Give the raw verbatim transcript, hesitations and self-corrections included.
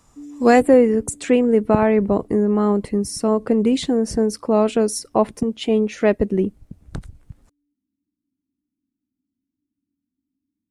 Weather is extremely variable in the mountains, so conditions and closures often change rapidly.